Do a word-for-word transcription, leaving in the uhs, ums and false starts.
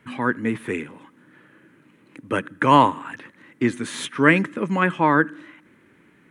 heart may fail, but God is the strength of my heart